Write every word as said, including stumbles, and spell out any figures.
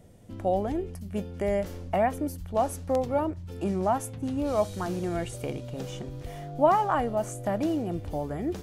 Poland with the Erasmus Plus program in last year of my university education. While I was studying in Poland,